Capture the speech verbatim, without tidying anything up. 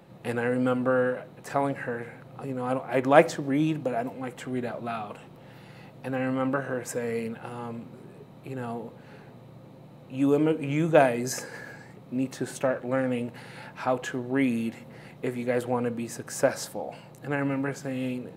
And I remember telling her, you know, I don't, I'd like to read, but I don't like to read out loud. And I remember her saying, um, you know, you, you guys need to start learning how to read if you guys want to be successful. And I remember saying,